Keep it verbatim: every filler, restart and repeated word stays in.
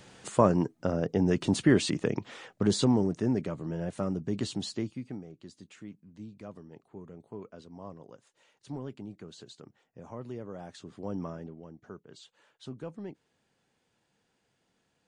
fun uh, in the conspiracy thing. But as someone within the government, I found the biggest mistake you can make is to treat the government, quote unquote, as a monolith. It's more like an ecosystem. It hardly ever acts with one mind and one purpose. So government